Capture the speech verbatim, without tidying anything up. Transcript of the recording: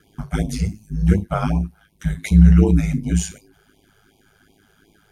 On dit nulle part qu'un cumulonimbus